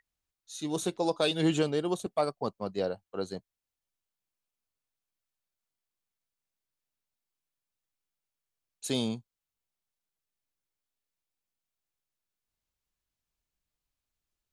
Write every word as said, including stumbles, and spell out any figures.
Se você colocar aí no Rio de Janeiro, você paga quanto uma diária, por exemplo? Sim,